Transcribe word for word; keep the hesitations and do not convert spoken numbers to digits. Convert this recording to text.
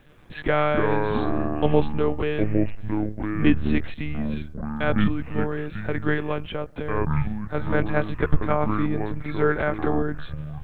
skies, almost no wind, mid sixties, absolutely glorious. Had a great lunch out there, had a fantastic cup of coffee and some dessert afterwards.